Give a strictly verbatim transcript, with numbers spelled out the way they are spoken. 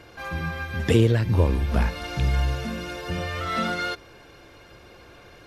Béla Goluba.